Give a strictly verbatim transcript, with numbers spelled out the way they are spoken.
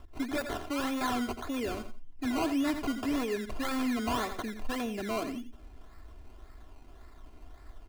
to get four lines clear, and what he has to do in playing them out and playing them on.